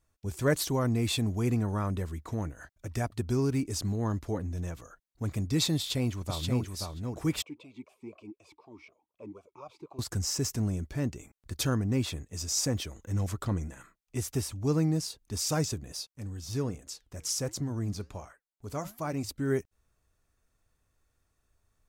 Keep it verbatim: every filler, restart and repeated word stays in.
With threats to our nation waiting around every corner, adaptability is more important than ever. When conditions change without change notice, without notice, quick strategic thinking is crucial. And with obstacles consistently impending, determination is essential in overcoming them. It's this willingness, decisiveness, and resilience that sets Marines apart. With our fighting spirit,